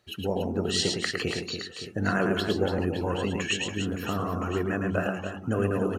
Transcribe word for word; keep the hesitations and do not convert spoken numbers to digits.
one, there were six kids, and I was the one who was interested in the farm. I remember knowing all the